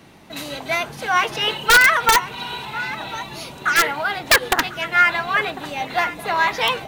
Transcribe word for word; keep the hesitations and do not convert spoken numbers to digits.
a duck, so I say Mama. I don't want to be a chicken, I don't want to be a duck, so I say